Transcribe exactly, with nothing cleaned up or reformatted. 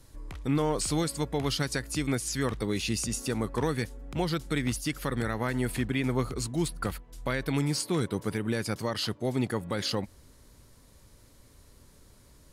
Но свойство повышать активность свертывающей системы крови может привести к формированию фибриновых сгустков, поэтому не стоит употреблять отвар шиповника в большом